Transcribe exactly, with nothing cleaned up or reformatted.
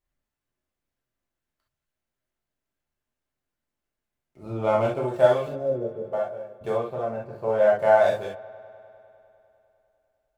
Lamento escucharlo, señor. Lo que pasa, yo solamente soy acá.